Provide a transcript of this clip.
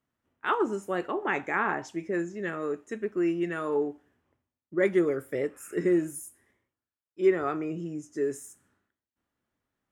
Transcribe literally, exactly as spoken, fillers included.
I was just like, oh my gosh, because, you know, typically, you know, regular Fitz is, you know, I mean, he's just